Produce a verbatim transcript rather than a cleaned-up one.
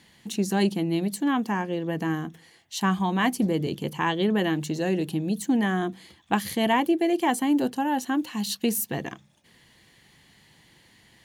چیزایی که نمیتونم تغییر بدم، شهامتی بده که تغییر بدم چیزایی رو که میتونم و خردی بده که اصلا این دوتا رو از هم تشخیص بدم.